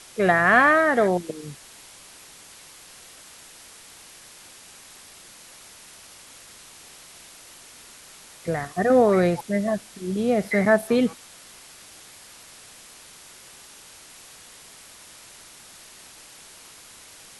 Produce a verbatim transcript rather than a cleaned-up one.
Claro. Claro, eso es así, eso es así.